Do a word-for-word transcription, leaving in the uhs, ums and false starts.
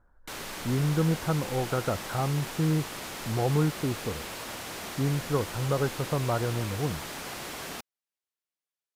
임금이 탄 어가가 잠시 머물 수 있도록 임시로 장막을 쳐서 마련해 놓은